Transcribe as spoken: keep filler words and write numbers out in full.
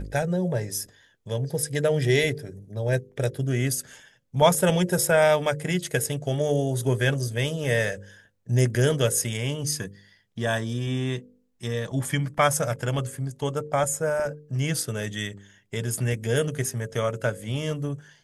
Tá, não, mas vamos conseguir dar um jeito, não é para tudo isso. Mostra muito essa uma crítica, assim, como os governos vêm é, negando a ciência, e aí é, o filme passa, a trama do filme toda passa nisso, né? De eles negando que esse meteoro tá vindo,